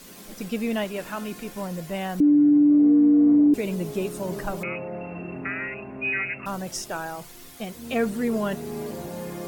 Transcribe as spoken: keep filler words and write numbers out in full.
To give you an idea of how many people are in the band, creating the gatefold cover, comic style, and everyone